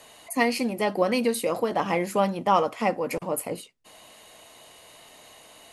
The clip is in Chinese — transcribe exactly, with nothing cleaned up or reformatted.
餐是你在国内就学会的，还是说你到了泰国之后才学？